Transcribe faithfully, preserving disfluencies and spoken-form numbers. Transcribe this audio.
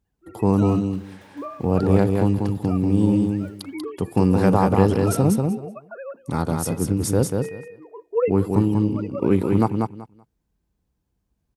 تكون وليكن تكون مين، تكون غادة عبد الرازق مثلا على سبيل المثال، ويكون ويكون